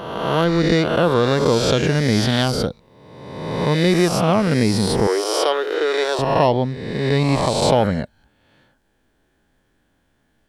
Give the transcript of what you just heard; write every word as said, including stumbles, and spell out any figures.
Why would they ever let go of such an amazing asset? Or maybe it's not an amazing story. Summit clearly has a problem. They need help solving it.